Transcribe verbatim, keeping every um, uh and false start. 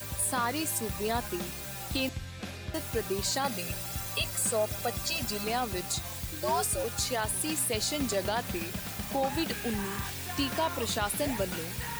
ਸਾਰੇ ਸੂਬਿਆਂ ਤੇ ਕੇਂਦਰ ਪ੍ਰਦੇਸ਼ਾਂ ਦੇ ਇੱਕ ਸੌ ਪੱਚੀ ਜ਼ਿਲ੍ਹਿਆਂ ਵਿੱਚ ਦੋ ਸੌ ਛਿਆਸੀ ਸੈਸ਼ਨ ਜਗ੍ਹਾ ਤੇ ਕੋਵਿਡ ਉੱਨੀ ਟੀਕਾ ਪ੍ਰਸ਼ਾਸਨ ਵੱਲੋਂ